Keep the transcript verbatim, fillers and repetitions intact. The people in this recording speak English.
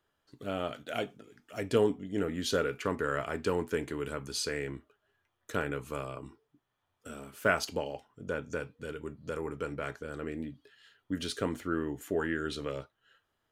Uh, I I don't, you know, you said it, Trump era. I don't think it would have the same kind of um, uh, fastball that that that it would that it would have been back then. I mean, we've just come through four years of a